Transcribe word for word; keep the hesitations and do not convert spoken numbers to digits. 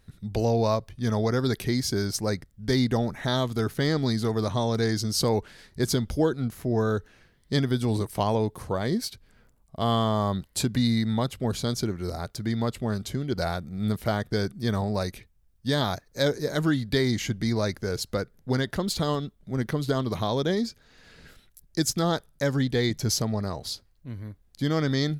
blow up, you know, whatever the case is, like they don't have their families over the holidays. And so it's important for individuals that follow Christ um, to be much more sensitive to that, to be much more in tune to that. And the fact that, you know, like, yeah, e- every day should be like this. But when it comes down, when it comes down to the holidays, it's not every day to someone else. Mm-hmm. Do you know what I mean?